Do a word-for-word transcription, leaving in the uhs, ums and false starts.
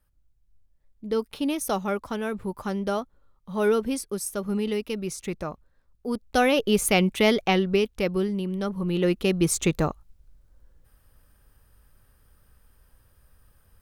দক্ষিণে চহৰখনৰ ভূখণ্ড হ'ৰ'ভিচ উচ্চভূমিলৈকে বিস্তৃত, উত্তৰে ই চেণ্ট্ৰেল এলবে টেবুল নিম্নভূমিলৈকে বিস্তৃত।